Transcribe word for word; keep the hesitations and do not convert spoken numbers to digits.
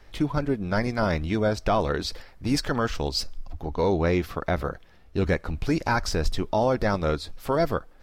two hundred ninety-nine U S dollars, these commercials will go away forever. You'll get complete access to all our downloads forever.